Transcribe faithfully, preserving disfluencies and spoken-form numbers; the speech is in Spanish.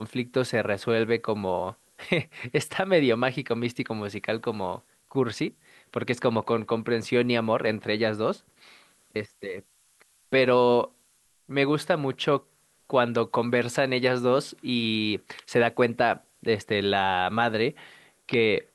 conflicto se resuelve como, está medio mágico, místico, musical, como cursi, porque es como con comprensión y amor entre ellas dos. Este, pero me gusta mucho cuando conversan ellas dos y se da cuenta, este, la madre, que